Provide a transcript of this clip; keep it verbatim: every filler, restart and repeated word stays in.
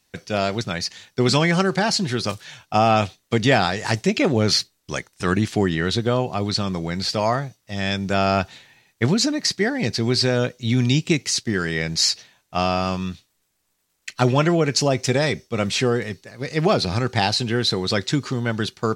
but uh, it was nice. There was only one hundred passengers though. Uh, but yeah, I, I think it was like thirty-four years ago. I was on the Windstar, and uh, it was an experience. It was a unique experience. Um, I wonder what it's like today, but I'm sure it, it was one hundred passengers. So it was like two crew members per